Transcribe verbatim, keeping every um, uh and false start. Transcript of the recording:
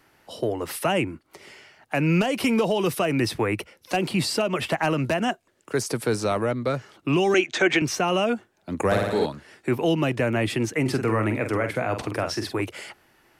Hall of Fame. And making the Hall of Fame this week, thank you so much to Alan Bennett, Christopher Zaremba, Laurie Turgeon-Salo, and Greg Bourne, who've all made donations into the running of the Retro Hour podcast this week.